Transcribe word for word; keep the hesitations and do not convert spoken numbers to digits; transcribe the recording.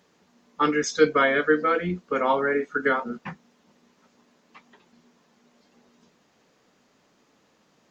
Understood by everybody, but already forgotten.